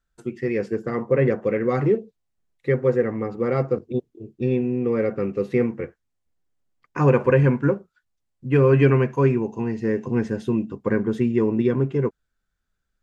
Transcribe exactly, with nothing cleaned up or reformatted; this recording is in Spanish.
pizzerías que estaban por allá, por el barrio, que pues eran más baratas y, y no era tanto siempre. Ahora, por ejemplo, yo, yo no me cohíbo con ese, con ese asunto. Por ejemplo, si yo un día me quiero